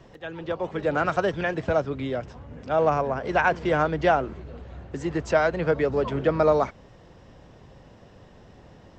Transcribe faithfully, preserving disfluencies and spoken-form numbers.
اجعل من جابوك في الجنة. أنا خذيت من عندك ثلاث وقيات. الله الله، إذا عاد فيها مجال تزيد تساعدني فبيض وجهه وجمل الله.